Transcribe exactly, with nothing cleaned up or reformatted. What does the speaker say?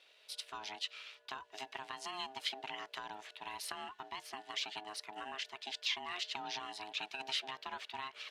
stworzyć, to wyprowadzenie defibrylatorów, które są obecne w naszych jednostkach. Mam aż takich trzynaście urządzeń, czyli tych defibrylatorów, które